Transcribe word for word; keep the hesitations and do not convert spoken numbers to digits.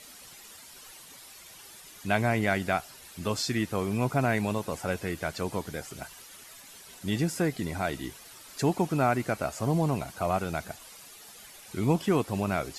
長い間、どっしりと動かないものとされていた彫刻ですが、にじゅっせいきに入り、彫刻のあり方そのものが変わる中、動きを伴う